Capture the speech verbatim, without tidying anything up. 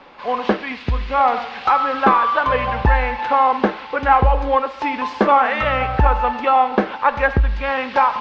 On the streets with guns, I realized I made the rain come, but now I wanna see the sun. It ain't cause I'm young, I guess the game got